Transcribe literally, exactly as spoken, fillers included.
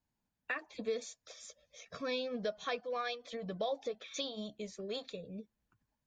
Activists claim the pipeline through the Baltic Sea is leaking.